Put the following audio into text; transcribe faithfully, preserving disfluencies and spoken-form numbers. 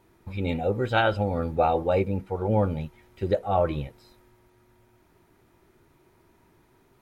honking an oversized horn while waving forlornly to the audience.